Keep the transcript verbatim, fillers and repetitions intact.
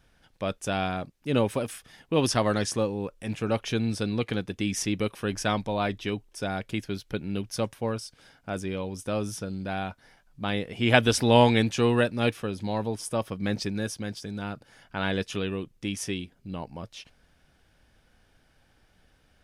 But, uh, you know, if, if we always have our nice little introductions, and looking at the D C book, for example, I joked, uh, Keith was putting notes up for us, as he always does, and uh, my he had this long intro written out for his Marvel stuff. I've mentioned this, mentioning that, and I literally wrote D C, not much.